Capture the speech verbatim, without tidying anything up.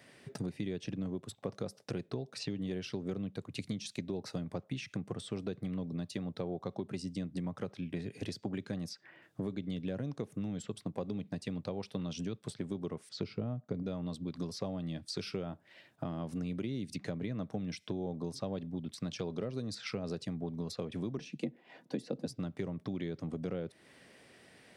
В эфире очередной выпуск подкаста Trade Talk. Сегодня я решил вернуть такой технический долг своим подписчикам, порассуждать немного на тему того, какой президент, демократ или республиканец выгоднее для рынков, ну и, собственно, подумать на тему того, что нас ждет после выборов в США, когда у нас будет голосование в США в ноябре и в декабре. Напомню, что голосовать будут сначала граждане США, затем будут голосовать выборщики, то есть, соответственно, на первом туре там выбирают